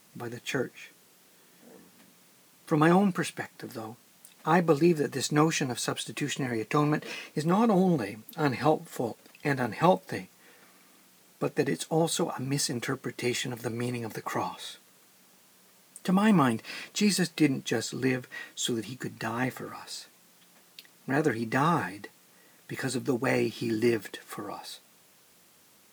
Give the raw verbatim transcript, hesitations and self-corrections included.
by the church. From my own perspective, though, I believe that this notion of substitutionary atonement is not only unhelpful and unhealthy, but that it's also a misinterpretation of the meaning of the cross. To my mind, Jesus didn't just live so that he could die for us. Rather, he died because of the way he lived for us.